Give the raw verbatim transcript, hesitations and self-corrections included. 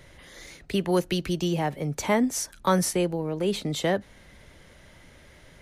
People with B P D have intense, unstable relationships.